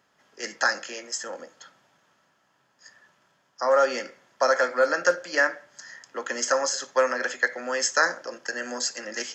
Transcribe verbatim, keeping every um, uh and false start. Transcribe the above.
el tanque en este momento. Ahora bien, para calcular la entalpía, lo que necesitamos es ocupar una gráfica como esta, donde tenemos en el eje